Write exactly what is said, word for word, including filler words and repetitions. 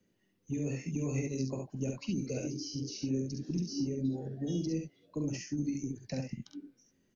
yoherezwa kujya kwiga icyiciro gikurikiye mu rwunge rw'amashuri i Butare.